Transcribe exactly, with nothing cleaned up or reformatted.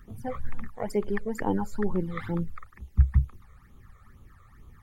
Rezept als Ergebnis einer Suche liefern.